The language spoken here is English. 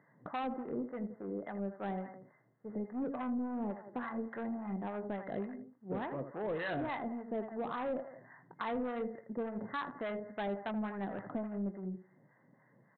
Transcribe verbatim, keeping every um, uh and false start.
called the agency and was like, he's like, you owe me like five grand. I was like, are you, what? Before, yeah. Yeah, and he's like, well, I, I was getting catfished by someone that was claiming to be